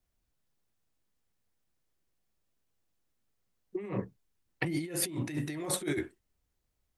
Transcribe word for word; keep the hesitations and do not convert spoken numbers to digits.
Hum. E assim, tem, tem umas coisas.